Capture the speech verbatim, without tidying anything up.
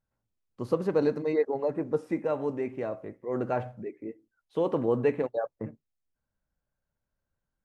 तो सबसे पहले तो मैं ये कहूंगा कि बस्सी का वो देखिए, आप एक ब्रॉडकास्ट देखिए। शो तो बहुत देखे होंगे आपने।